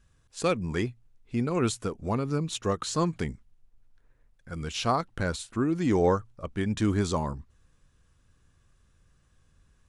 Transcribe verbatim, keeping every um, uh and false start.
Suddenly, he noticed that one of them struck something, and the shock passed through the oar up into his arm.